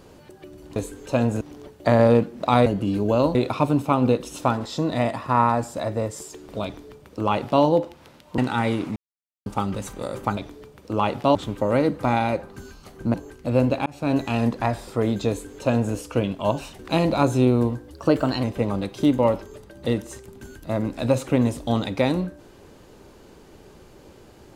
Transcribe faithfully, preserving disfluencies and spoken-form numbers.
This turns uh, ideal. I haven't found its function. It has uh, this like light bulb, and I found this uh, fun, like, light bulb for it, but and then the F N and F three just turns the screen off. And as you click on anything on the keyboard, it's um, the screen is on again.